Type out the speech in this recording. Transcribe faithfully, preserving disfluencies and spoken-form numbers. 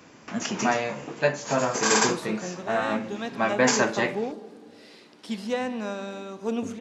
Okay. My, let's start off with the good things. Um, my best subject. Qu'ils viennent renouveler